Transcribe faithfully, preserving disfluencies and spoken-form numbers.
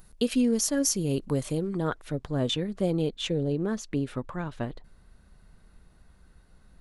If you associate with him not for pleasure, then it surely must be for profit.